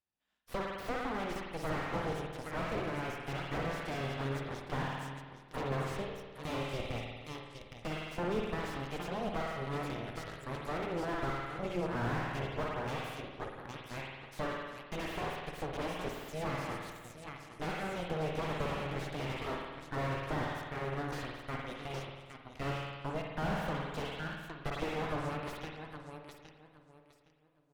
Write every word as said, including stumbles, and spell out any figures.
So, someone is our ability to recognize and understand one's thoughts, emotions, and feelings. And for me personally, it's all about learning. Like learning more about who you are and what makes you, right? So, in a sense, it's a way to see ourselves. Not only do we get a better understanding of our thoughts, our emotions, our behaviors, okay? But we also get a bit more awareness